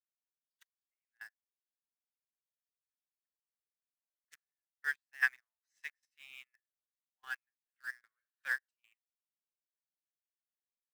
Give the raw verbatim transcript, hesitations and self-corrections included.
First Samuel sixteen, one through thirteen.